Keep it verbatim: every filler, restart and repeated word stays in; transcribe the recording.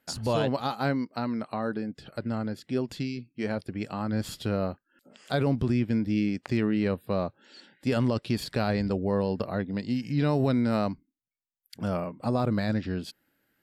But so I, I'm I'm an ardent none is guilty. You have to be honest. Uh, I don't believe in the theory of uh, the unluckiest guy in the world argument. You, you know, when um, uh, a lot of managers